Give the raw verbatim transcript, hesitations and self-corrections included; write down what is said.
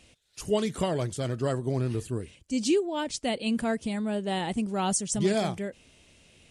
twenty car lengths on a driver going into three. Did you watch that in-car camera that I think Ross or someone yeah. from Dirt?